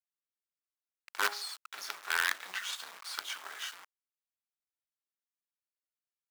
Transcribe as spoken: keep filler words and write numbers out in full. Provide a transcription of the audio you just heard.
This is a very interesting situation.